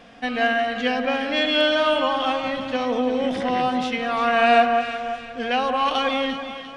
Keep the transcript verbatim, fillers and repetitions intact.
على جبل لرأيته خاشعا لرأيت